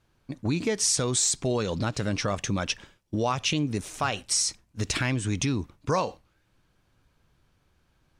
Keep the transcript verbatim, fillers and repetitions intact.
we get so spoiled, not to venture off too much, watching the fights, the times we do. Bro,